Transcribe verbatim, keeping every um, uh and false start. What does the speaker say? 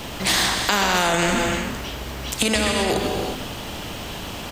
Um, you know,